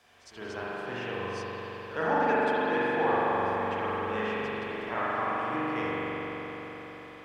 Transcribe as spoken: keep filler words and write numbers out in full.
And officials. They're holding a two-day forum on the future of relations between CARICOM and the U K.